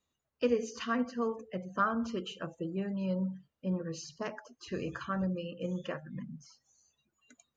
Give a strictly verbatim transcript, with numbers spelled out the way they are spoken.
It is titled Advantage of the Union in respect to economy in government.